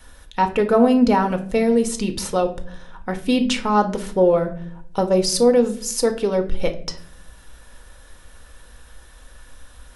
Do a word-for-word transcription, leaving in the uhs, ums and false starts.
After going down a fairly steep slope, our feet trod the floor of a sort of circular pit.